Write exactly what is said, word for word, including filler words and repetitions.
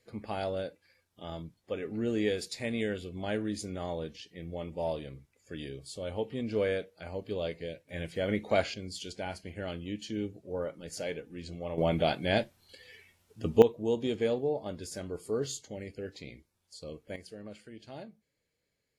compile it, um, but it really is ten years of my reason knowledge in one volume for you. So I hope you enjoy it. I hope you like it. And if you have any questions, just ask me here on YouTube or at my site at reason one oh one dot net. The book will be available on December first, twenty thirteen. So thanks very much for your time.